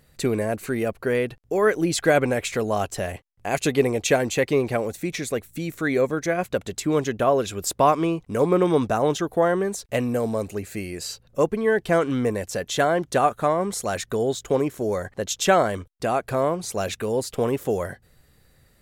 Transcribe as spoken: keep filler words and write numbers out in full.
to an ad-free upgrade, or at least grab an extra latte. After getting a Chime checking account with features like fee-free overdraft up to two hundred dollars with SpotMe, no minimum balance requirements, and no monthly fees. Open your account in minutes at chime.com slash goals24. That's chime.com slash goals24.